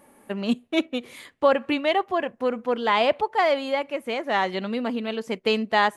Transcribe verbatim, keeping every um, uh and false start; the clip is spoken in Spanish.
Por mí. Por primero por, por, por la época de vida que sé, o sea, yo no me imagino en los setentas,